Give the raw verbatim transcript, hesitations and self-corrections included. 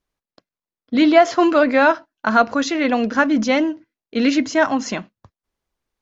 Lilias Homburger a rapproché les langues dravidiennes et l'égyptien ancien.